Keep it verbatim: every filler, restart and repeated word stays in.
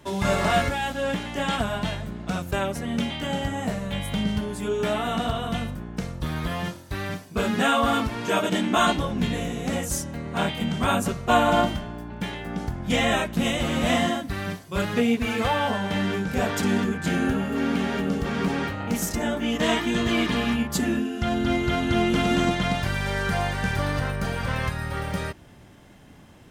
Well, I'd rather die a thousand deaths than lose your love. But now I'm driving in my loneliness. I can rise above, yeah I can. But baby, all you got to do is tell me that you need me too.